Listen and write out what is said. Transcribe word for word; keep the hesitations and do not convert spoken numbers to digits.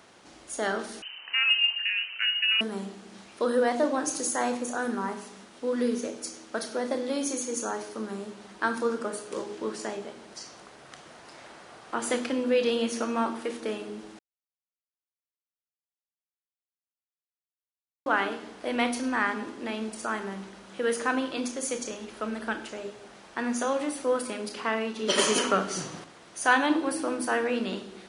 self. For whoever wants to save his own life will lose it, but whoever loses his life for me and for the gospel will save it. Our second reading is from Mark fifteen. On the way, they met a man named Simon, who was coming into the city from the country, and the soldiers forced him to carry Jesus' cross. Simon was from Cyrene,